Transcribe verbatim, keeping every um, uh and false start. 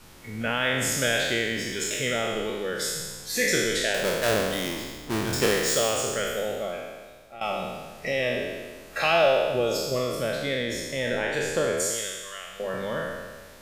nine Smash games who just came out of the woodwork, six of which had L M G, who were just getting sauce and friends all the time. Um, and Kyle was one of the Smash guineas, and I just started seeing him around more and more.